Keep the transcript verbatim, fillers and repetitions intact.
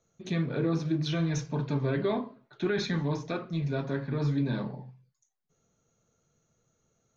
czynnikiem rozwydrzenia sportowego, które się w ostatnich latach rozwinęło